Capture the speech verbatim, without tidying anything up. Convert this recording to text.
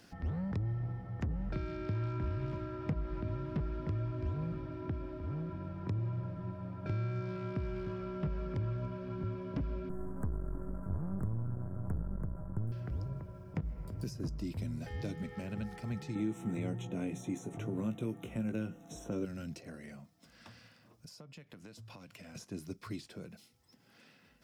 This is Deacon Doug McManaman coming to you from the Archdiocese of Toronto, Canada, Southern Ontario. The subject of this podcast is the priesthood.